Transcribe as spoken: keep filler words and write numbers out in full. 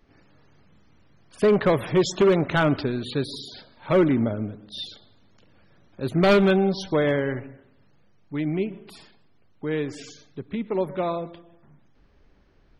Think of his two encounters as holy moments, as moments where we meet with the people of God